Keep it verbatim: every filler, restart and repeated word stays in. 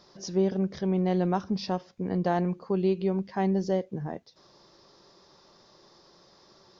Als wären kriminelle Machenschaften in deinem Kollegium keine Seltenheit.